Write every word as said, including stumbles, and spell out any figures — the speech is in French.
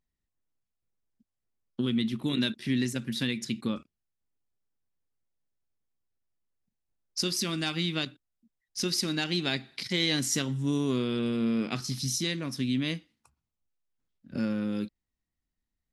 Oui, mais du coup, on a plus les impulsions électriques, quoi. Sauf si on arrive à, sauf si on arrive à créer un cerveau euh, artificiel, entre guillemets. Euh,